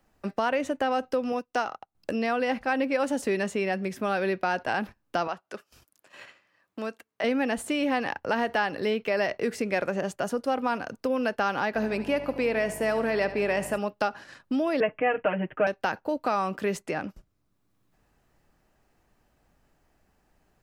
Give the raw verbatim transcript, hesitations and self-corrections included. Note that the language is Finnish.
parissa tavattu, mutta ne oli ehkä ainakin osa syynä siinä, että miksi me ollaan ylipäätään tavattu. Mutta ei mennä siihen, lähdetään liikkeelle yksinkertaisesta. Sut varmaan tunnetaan aika hyvin kiekkopiireissä ja urheilijapiireissä, mutta muille kertoisitko, että kuka on Christian?